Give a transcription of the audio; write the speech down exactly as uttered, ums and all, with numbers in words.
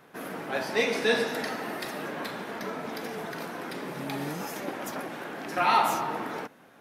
Als nächstes Trab.